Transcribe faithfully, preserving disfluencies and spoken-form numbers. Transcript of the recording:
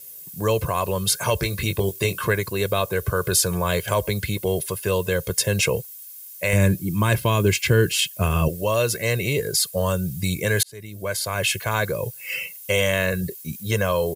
real problems, helping people think critically about their purpose in life, helping people fulfill their potential. And my father's church uh, was and is on the inner city, West Side Chicago. And, you know,